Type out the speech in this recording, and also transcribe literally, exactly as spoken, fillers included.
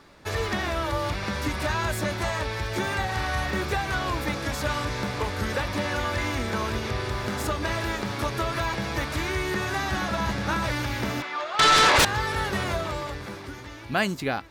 毎日が